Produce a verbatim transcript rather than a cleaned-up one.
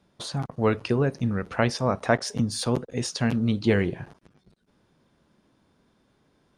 Hausa were killed in reprisal attacks in southeastern Nigeria.